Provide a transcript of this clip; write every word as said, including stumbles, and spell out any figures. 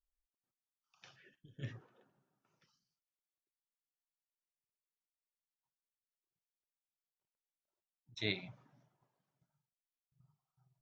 जी।